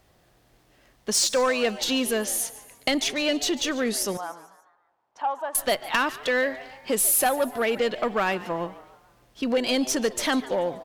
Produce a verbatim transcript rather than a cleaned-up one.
The story of Jesus' entry into Jerusalem tells us that after his celebrated arrival, he went into the temple